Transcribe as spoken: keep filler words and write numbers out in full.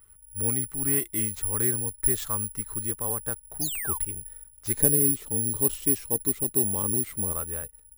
মণিপুরে এই ঝড়ের মধ্যে শান্তি খুঁজে পাওয়াটা খুব কঠিন, যেখানে এই সংঘর্ষে শত শত মানুষ মারা যায়।